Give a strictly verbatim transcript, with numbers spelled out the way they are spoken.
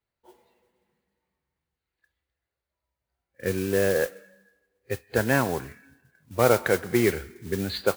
التناول بركة كبيرة بنستقبل